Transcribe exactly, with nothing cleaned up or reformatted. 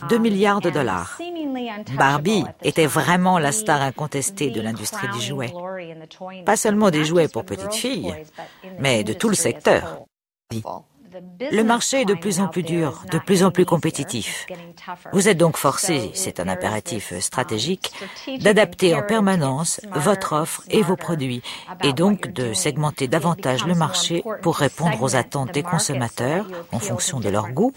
deux milliards de dollars. Barbie était vraiment la star incontestée de l'industrie du jouet. Pas seulement des jouets pour petites filles, mais de tout le secteur. Le marché est de plus en plus dur, de plus en plus compétitif. Vous êtes donc forcé, c'est un impératif stratégique, d'adapter en permanence votre offre et vos produits, et donc de segmenter davantage le marché pour répondre aux attentes des consommateurs en fonction de leur goût